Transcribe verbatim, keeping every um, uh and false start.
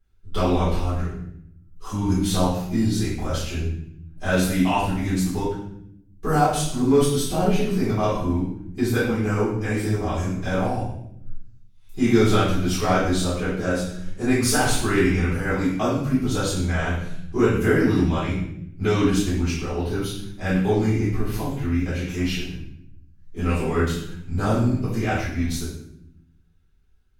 double entendre. Who himself is a question. As the author begins the book, perhaps the most astonishing thing about Who is that we know anything about him at all. He goes on to describe his subject as an exasperating and apparently unprepossessing man who had very little money, no distinguished relatives, and only a perfunctory education. In other words, none of the attributes that